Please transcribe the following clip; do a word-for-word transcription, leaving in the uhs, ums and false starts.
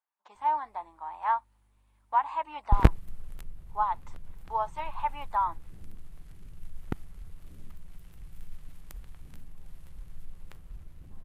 이렇게 사용한다는 거예요. What have you done? What? 무엇을 have you done?